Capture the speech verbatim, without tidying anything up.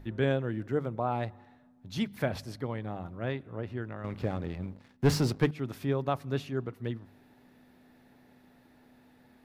you've been or you've driven by, Jeep Fest is going on, right? Right here in our own county. And this is a picture of the field, not from this year, but maybe